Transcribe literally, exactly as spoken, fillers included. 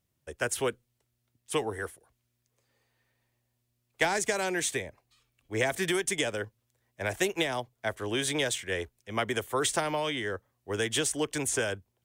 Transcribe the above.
Like that's what, that's what we're here for. Guys got to understand, we have to do it together. And I think now, after losing yesterday, it might be the first time all year where they just looked and said,